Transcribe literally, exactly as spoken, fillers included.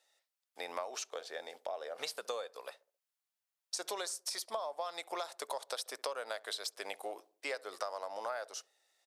niin mä uskoin siihen niin paljon. Mistä toi tuli? Se tuli, siis mä oon vaan niin kuin lähtökohtaisesti todennäköisesti niin kuin tietyllä tavalla mun ajatus